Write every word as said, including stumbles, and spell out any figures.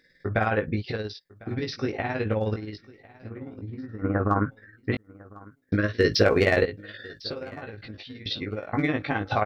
about it because we basically added all these and we didn't use any of them, methods that we added. So that might have confused you, but I'm going to kind of talk